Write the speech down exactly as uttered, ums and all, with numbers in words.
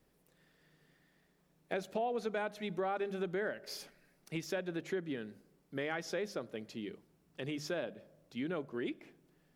As Paul was about to be brought into the barracks, he said to the tribune, "May I say something to you?" And he said, "Do you know Greek?"